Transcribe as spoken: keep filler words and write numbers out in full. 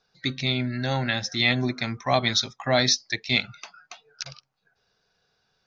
became known as the Anglican Province of Christ the King.